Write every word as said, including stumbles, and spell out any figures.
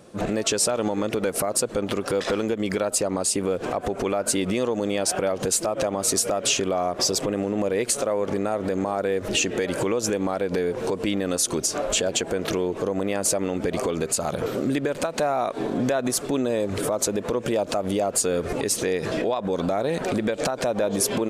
necesar în momentul de față, pentru că pe lângă migrația masivă a populației din România spre alte state, am asistat și la, să spunem, un număr extraordinar de mare și periculos de mare de copii nenăscuți, ceea ce pentru România înseamnă un pericol de țară. Libertatea de a dispune față de propria ta viață este o abordare, libertatea de a dispune